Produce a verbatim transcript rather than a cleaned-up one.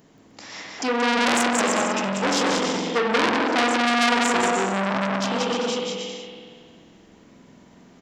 During the process of transition, the root causes processes of change.